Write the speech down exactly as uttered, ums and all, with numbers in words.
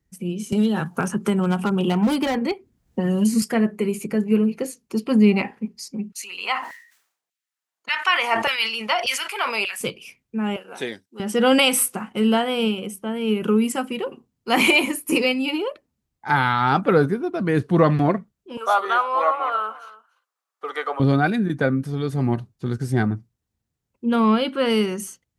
Sí, sí, mira, vas a tener una familia muy grande, eh, sus características biológicas, entonces pues diría, es mi posibilidad. Una pareja también linda, y eso que no me vi la serie, la verdad. Sí. Voy a ser honesta, es la de esta de Ruby Zafiro, la de Steven Junior Ah, pero es que esto también es puro amor. No Papi, es puro amor. Porque como son aliens, literalmente solo es amor, solo es que se aman. No, y pues